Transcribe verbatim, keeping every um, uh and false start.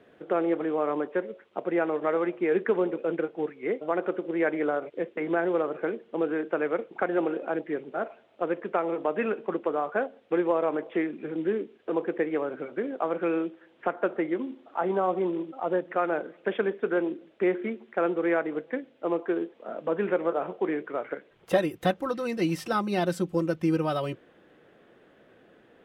பிரித்தானிய வெளிவார அமைச்சர் அப்படியான ஒரு நடவடிக்கை எடுக்க வேண்டும் என்று கூறியே வணக்கத்துக்குரிய அடிகளார் எஸ் இமானுவேல் அவர்கள் நமது தலைவர் கடிதம் அனுப்பியிருந்தார். அதற்கு தாங்கள் பதில் கொடுப்பதாக வெளிவார அமைச்சிலிருந்து நமக்கு தெரிய வருகிறது. அவர்கள் சட்டத்தையும் ஐநாவின் அதற்கான ஸ்பெஷலிஸ்டுடன் பேசி கலந்துரையாடிவிட்டு நமக்கு பதில் தருவதாக கூறியிருக்கிறார்கள். சரி, தற்பொழுது இந்த இஸ்லாமிய அரசு போன்ற தீவிரவாத அமைப்பு